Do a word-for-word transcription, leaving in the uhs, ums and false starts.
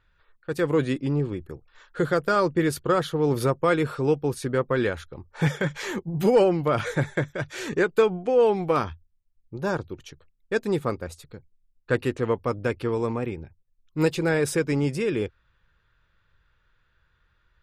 Хотя вроде и не выпил. Хохотал, переспрашивал, в запале хлопал себя поляшком. «Бомба! Это бомба!» «Да, Артурчик, это не фантастика», — кокетливо поддакивала Марина. «Начиная с этой недели